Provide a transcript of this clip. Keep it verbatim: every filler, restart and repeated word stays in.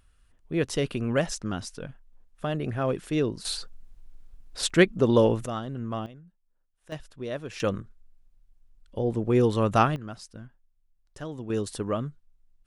We are taking rest, Master, finding how it feels. Strict the law of thine and mine, theft we ever shun. All the wheels are thine, Master. Tell the wheels to run.